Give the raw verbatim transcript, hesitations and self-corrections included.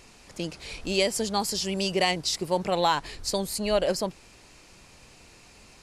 E esses nossos imigrantes que vão para lá são, senhor, são